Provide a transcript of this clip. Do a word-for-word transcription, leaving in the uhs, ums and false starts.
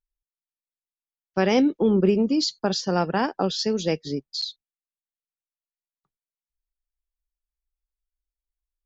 Farem un brindis per celebrar els seus èxits.